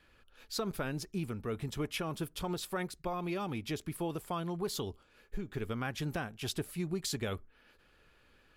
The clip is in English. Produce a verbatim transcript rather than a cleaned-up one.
Some fans even broke into a chant of Thomas Frank's Barmy Army just before the final whistle. Who could have imagined that just a few weeks ago?